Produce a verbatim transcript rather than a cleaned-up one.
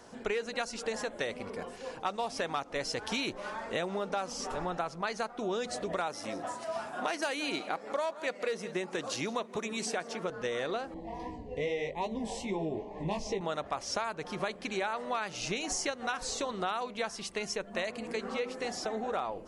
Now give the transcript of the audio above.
Empresa de assistência técnica. A nossa EMATESC aqui é uma das, é uma das mais atuantes do Brasil. Mas aí, a própria presidenta Dilma, por iniciativa dela, é, anunciou na semana passada que vai criar uma Agência Nacional de Assistência Técnica e de Extensão Rural.